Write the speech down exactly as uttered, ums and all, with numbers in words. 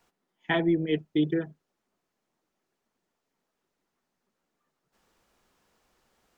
Have you met Peter?